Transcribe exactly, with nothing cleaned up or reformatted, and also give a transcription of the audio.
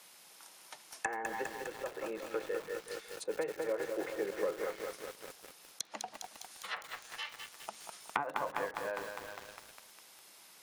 And this is the stuff that you need to put in. So basically I just walk you through the program. At the top here it says